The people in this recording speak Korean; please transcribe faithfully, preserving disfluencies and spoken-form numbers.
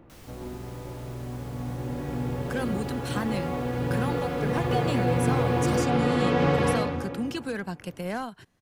그런 모든 반응, 그런 것들 환경에 의해서 자신이 그래서 그 동기부여를 받게 돼요.